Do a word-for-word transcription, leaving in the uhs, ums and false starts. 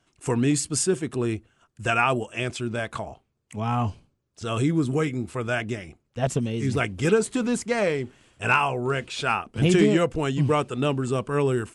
for me specifically, that I will answer that call. Wow. So he was waiting for that game. That's amazing. He was like, get us to this game, and I'll wreck shop. And he to did. your point, you brought the numbers up earlier,